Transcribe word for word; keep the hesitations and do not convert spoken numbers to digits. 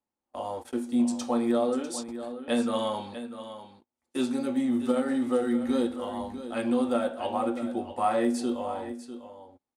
um, fifteen to twenty dollars, and um, and um, it's gonna be very very good. Um, I know that a lot of people buy to um